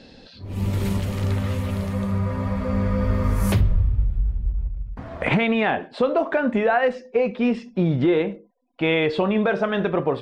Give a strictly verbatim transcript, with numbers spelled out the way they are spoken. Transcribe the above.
Genial. Son dos cantidades X y Y que son inversamente proporcionales.